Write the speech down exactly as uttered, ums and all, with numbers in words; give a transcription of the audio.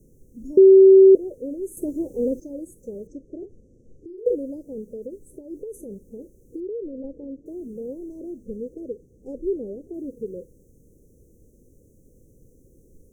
ଉଣେଇଶହ ଅଣଚାଳିଶ ଚଳଚ୍ଚିତ୍ର ତିରୁ ନୀଳକାନ୍ତରେ ଶୈବ ସନ୍ଥ ତିରୁ ନୀଳକାନ୍ତ ନୟନାର ଭୂମିକାରେ ଅଭିନୟ କରିଥିଲେ।